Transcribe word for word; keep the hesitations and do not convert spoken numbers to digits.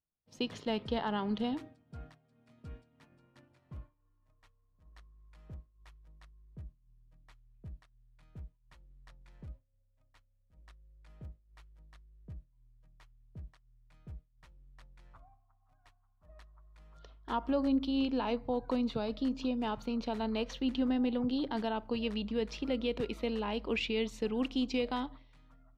Six lakh के around है। आप लोग इनकी लाइव वॉक को एंजॉय कीजिए। मैं आपसे इंशाल्लाह नेक्स्ट वीडियो में मिलूँगी। अगर आपको ये वीडियो अच्छी लगी है तो इसे लाइक और शेयर ज़रूर कीजिएगा।